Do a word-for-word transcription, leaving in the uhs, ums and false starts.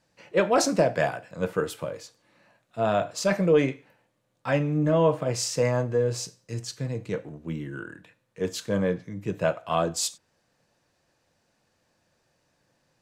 It wasn't that bad in the first place. Uh, secondly, I know if I sand this, it's going to get weird. It's going to get that odd